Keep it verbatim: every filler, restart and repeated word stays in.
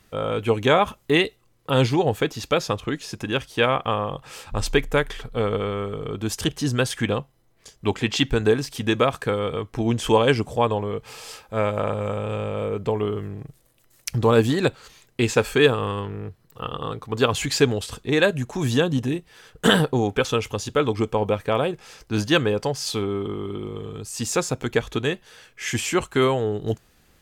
euh, du regard, et un jour, en fait, il se passe un truc, c'est-à-dire qu'il y a un, un spectacle euh, de striptease masculin, donc les Chippendales, qui débarquent euh, pour une soirée, je crois, dans le, euh, dans le, dans la ville, et ça fait un, un, comment dire, un succès monstre. Et là, du coup, vient l'idée au personnage principal, donc joué par Robert Carlyle, de se dire, mais attends, ce... si ça, ça peut cartonner, je suis sûr qu'on on